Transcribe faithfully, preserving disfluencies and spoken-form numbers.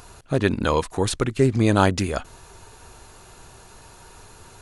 I didn't know, of course, but it gave me an idea.